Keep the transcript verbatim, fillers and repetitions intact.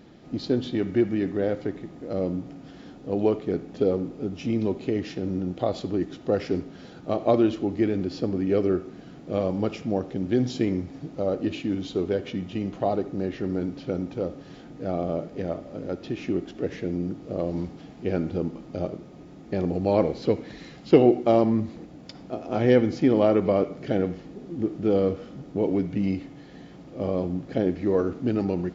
essentially a bibliographic um, a look at um, gene location and possibly expression. Uh, others will get into some of the other uh, much more convincing uh, issues of actually gene product measurement and uh, uh, uh, tissue expression um, and um, uh, animal models. So, so um, I haven't seen a lot about kind of the, the what would be um, kind of your minimum